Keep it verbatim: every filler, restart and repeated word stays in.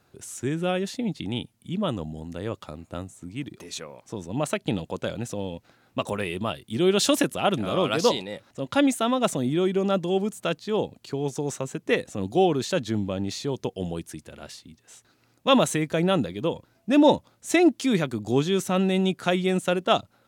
末澤義道に今の問題は簡単すぎるよでしょう。そうそう、まあさっきの答えはね、そのまあこれまあいろいろ諸説あるんだろうけど、ね、その神様がそのいろいろな動物たちを競争させてそのゴールした順番にしようと思いついたらしいです。まあまあ正解なんだけど、でもせんきゅうひゃくごじゅうさんねんに開園された